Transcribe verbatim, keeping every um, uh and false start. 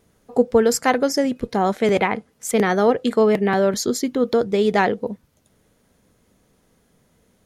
Ocupó los cargos de diputado federal, senador y gobernador sustituto de Hidalgo.